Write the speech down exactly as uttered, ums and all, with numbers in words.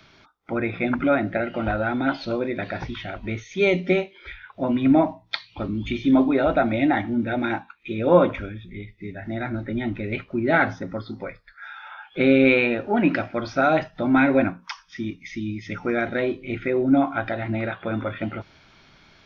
Por ejemplo, entrar con la dama sobre la casilla B siete, o mismo, con muchísimo cuidado también, algún dama E ocho. Este, las negras no tenían que descuidarse, por supuesto. Eh, única forzada es tomar, bueno, si, si se juega rey F uno, acá las negras pueden, por ejemplo,